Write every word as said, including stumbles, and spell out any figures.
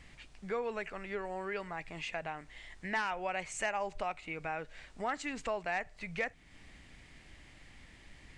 go like on your Unreal Mac and shut down. Now what I said I'll talk to you about, once you install that, to get